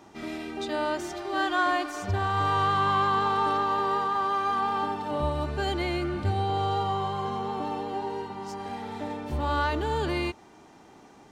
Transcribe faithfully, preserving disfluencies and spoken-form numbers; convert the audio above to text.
Just when I'd start opening doors, finally